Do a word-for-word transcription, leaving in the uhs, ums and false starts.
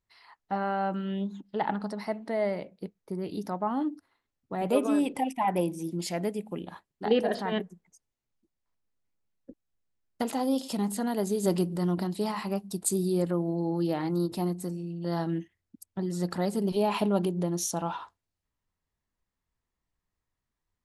أم لا، انا كنت بحب ابتدائي طبعا، واعدادي طبعا. تالتة اعدادي، مش اعدادي كلها، لا ليه بقى تالتة اشمعنى؟ اعدادي بس. تالتة اعدادي كانت سنة لذيذة جدا، وكان فيها حاجات كتير، ويعني كانت ال... الذكريات اللي فيها حلوة جدا الصراحة.